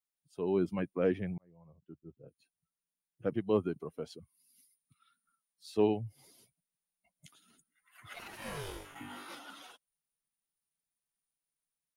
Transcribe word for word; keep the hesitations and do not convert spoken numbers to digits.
So it's my pleasure and my honor to do that. Happy birthday, Professor. So,